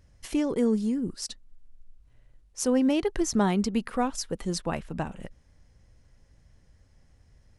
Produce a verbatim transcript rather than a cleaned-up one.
feel ill-used. So he made up his mind to be cross with his wife about it.